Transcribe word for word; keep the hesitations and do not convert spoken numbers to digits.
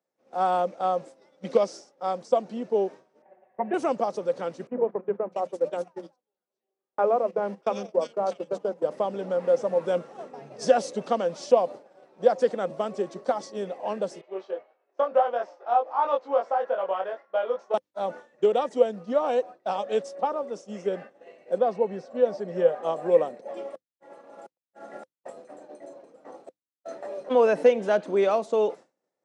um, um, because um, some people from different parts of the country, people from different parts of the country, a lot of them coming to Accra to visit their family members, some of them just to come and shop. They are taking advantage to cash in on the situation. Some drivers um, are not too excited about it, but it looks like um, they would have to endure it. Um, it's part of the season, and that's what we're experiencing here, uh, Roland. Some of the things that we also